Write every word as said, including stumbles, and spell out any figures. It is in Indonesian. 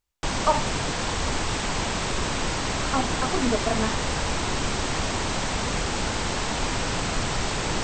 Oh, oh, aku juga pernah